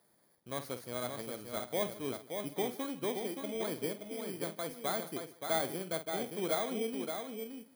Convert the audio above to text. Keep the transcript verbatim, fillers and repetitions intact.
Nossa Senhora Rainha dos Apóstolos e consolidou-se como um exemplo que já faz parte da agenda cultural e religiosa.